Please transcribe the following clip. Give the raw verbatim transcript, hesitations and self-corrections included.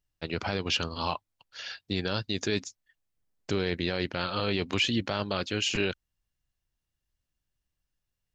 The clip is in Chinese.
感觉拍的不是很好。你呢？你最，对，比较一般，呃，也不是一般吧，就是